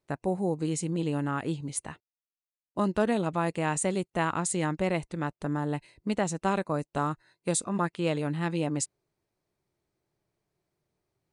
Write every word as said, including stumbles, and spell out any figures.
puhuu viisi miljoonaa ihmistä. On todella vaikeaa selittää asiaan perehtymättömälle, mitä se tarkoittaa, jos oma kieli on häviämis.